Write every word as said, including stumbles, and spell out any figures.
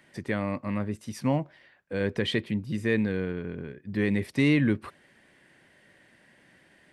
C'était un un investissement, heu, tu achètes une dizaine, heu, de NFT, le prix